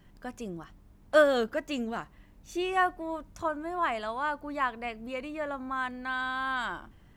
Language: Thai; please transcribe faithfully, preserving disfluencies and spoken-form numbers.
ก็จริงว่ะเออก็จริงว่ะเชี่ยกูทนไม่ไหวแล้วว่ากูอยากแดกเบียร์ที่เยอรมันนะ